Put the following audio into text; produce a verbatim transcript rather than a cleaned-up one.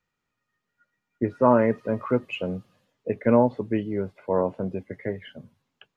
Besides encryption, it can also be used for authentication.